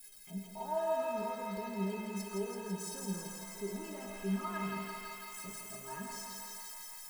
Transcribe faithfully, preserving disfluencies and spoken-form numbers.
And all the London ladies' gold and silver that we left behind, says the last.